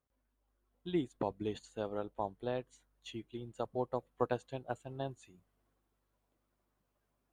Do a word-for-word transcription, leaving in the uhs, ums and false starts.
Lees published several pamphlets, chiefly in support of Protestant ascendancy.